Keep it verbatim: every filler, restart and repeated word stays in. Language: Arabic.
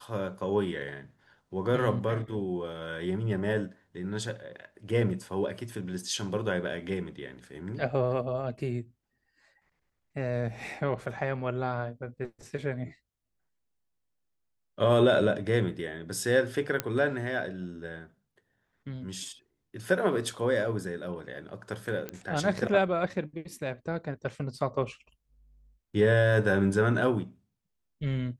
خ- قوية يعني. واجرب امم. برضو آه، يمين يمال، لان أنا شا- جامد، فهو اكيد في البلاي ستيشن برضو هيبقى جامد يعني، فاهمني. اه اكيد. آه، هو في الحياة مولعة يبقى بلاي ستيشن إيه؟ اه لا لا جامد يعني، بس هي الفكرة كلها ان هي ال- مم. مش الفرقة ما بقتش قوية قوي زي الاول يعني، اكتر فرقة انت انا عشان اخر تلعب. لعبة اخر بيس لعبتها كانت ألفين وتسعتاشر. يا ده من زمان قوي.